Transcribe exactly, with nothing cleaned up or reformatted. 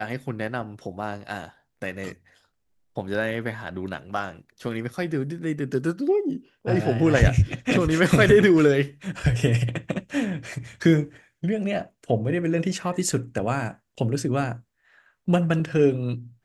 อยากให้คุณแนะนำผมบ้างอ่ะแต่ในผมจะได้ไปหาดูหนังบ้างช่วงนี้ไม่ค่อยดูได้ได้ได้ได้ได้ได้ผมพูดอะไรอ่ะช่วงนี้ไม่ค่อยได้ดูเลยโอเคคือเรื่องเนี้ยผมไม่ได้เป็นเรื่องที่ชอบที่สุดแต่ว่าผมรู้สึกว่ามันบันเทิง